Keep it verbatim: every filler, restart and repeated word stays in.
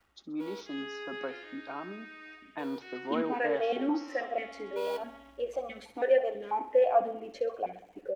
Munitions for both the Army and the Royal Air Force. In parallelo, sempre a Cesena, insegnò storia dell'arte ad un liceo classico.